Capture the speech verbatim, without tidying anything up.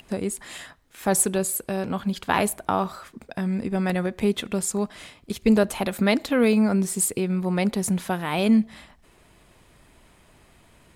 da ist. Falls du das äh, noch nicht weißt, auch ähm, über meine Webpage oder so. Ich bin dort Head of Mentoring und es ist eben, Momento ist ein Verein,